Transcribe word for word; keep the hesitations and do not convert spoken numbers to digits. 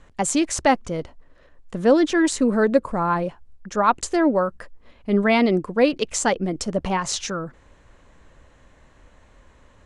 As he expected, the villagers who heard the cry dropped their work and ran in great excitement to the pasture.